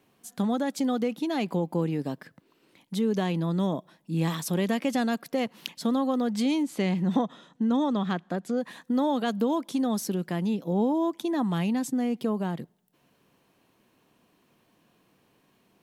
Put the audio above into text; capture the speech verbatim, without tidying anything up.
友達のできない高校留学。じゅう代の脳、いやそれだけじゃなくてその後の人生の脳の発達、脳がどう機能するかに大きなマイナスの影響がある。